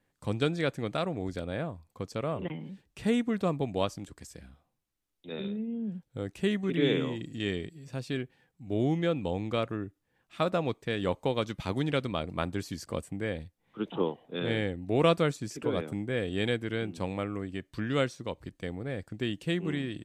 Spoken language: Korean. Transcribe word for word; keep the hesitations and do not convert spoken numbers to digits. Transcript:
건전지 같은 건 따로 모으잖아요. 그것처럼 네. 케이블도 한번 모았으면 좋겠어요. 네. 음. 어, 케이블이 필요해요. 예, 사실 모으면 뭔가를 하다 못해 엮어가지고 바구니라도 마, 만들 수 있을 것 같은데. 그렇죠. 예. 예, 뭐라도 할 수 있을 필요해요. 것 같은데 얘네들은 음. 정말로 이게 분류할 수가 없기 때문에. 근데 이 케이블이 음.